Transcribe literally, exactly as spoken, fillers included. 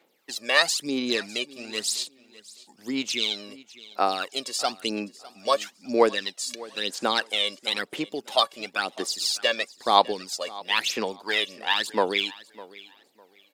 is mass media making this region uh, into something much more than it's than it's not, and, and are people talking about the systemic problems like national grid and asthma rate